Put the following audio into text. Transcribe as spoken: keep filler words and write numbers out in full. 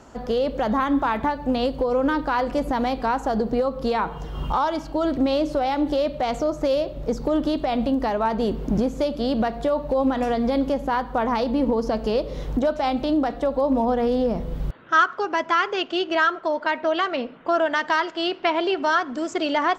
के प्रधान पाठक ने कोरोना काल के समय का सदुपयोग किया और स्कूल में स्वयं के पैसों से स्कूल की पेंटिंग करवा दी, जिससे कि बच्चों को मनोरंजन के साथ पढ़ाई भी हो सके, जो पेंटिंग बच्चों को मोह रही है। आपको बता दें कि ग्राम कोका टोला में कोरोना काल की पहली व दूसरी लहर